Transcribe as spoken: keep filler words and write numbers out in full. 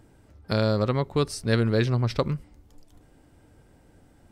Äh, warte mal kurz. Naval Invasion nochmal stoppen.